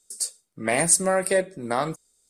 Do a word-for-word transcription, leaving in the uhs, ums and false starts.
mass-market, non